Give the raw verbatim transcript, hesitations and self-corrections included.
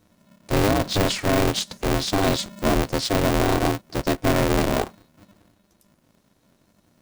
The Nazis ranged in size from the single model to the pyramidal.